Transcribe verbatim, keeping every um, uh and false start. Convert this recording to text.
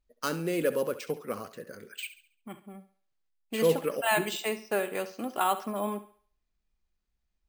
Anne ile baba çok rahat ederler. Hı hı. Bir de Çok çok ra- güzel bir şey söylüyorsunuz. Altını onu